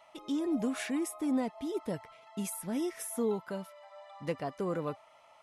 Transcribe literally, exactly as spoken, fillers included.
им душистый напиток из своих соков, до которого